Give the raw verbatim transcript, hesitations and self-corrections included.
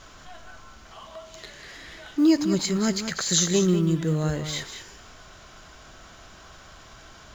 нет в математике к сожалению не убиваюсь